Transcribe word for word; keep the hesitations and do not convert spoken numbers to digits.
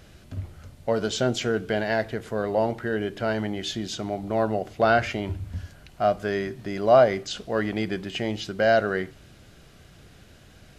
or the sensor had been active for a long period of time and you see some abnormal flashing of the, the lights, or you needed to change the battery,